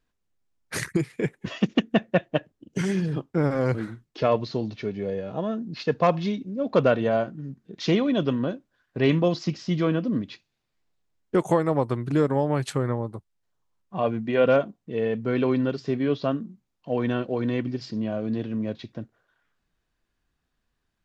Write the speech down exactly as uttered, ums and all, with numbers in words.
Ee, Ay, kabus oldu çocuğa ya. Ama işte P U B G ne o kadar ya. Şeyi oynadın mı? Rainbow Six Siege oynadın mı hiç? Yok, oynamadım biliyorum ama hiç oynamadım. Abi bir ara e, böyle oyunları seviyorsan oyna, oynayabilirsin ya. Öneririm gerçekten.